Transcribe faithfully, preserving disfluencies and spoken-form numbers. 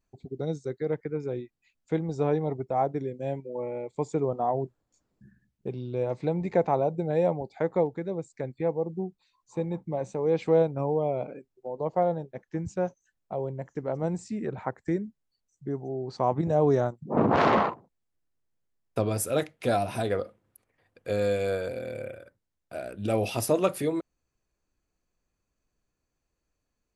وفقدان الذاكرة كده، زي فيلم زهايمر بتاع عادل إمام وفاصل ونعود. الأفلام دي كانت على قد ما هي مضحكة وكده، بس كان فيها برضو سنة مأساوية شوية، إن هو الموضوع فعلا إنك تنسى أو إنك تبقى منسي، الحاجتين بيبقوا صعبين قوي يعني. طب هسألك على حاجة بقى. أه... آه، لو حصل لك في يوم